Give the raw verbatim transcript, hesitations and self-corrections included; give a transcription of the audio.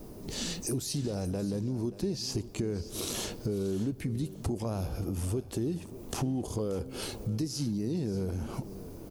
Et aussi la, la, la nouveauté, c'est que euh, le public pourra voter pour euh, désigner euh,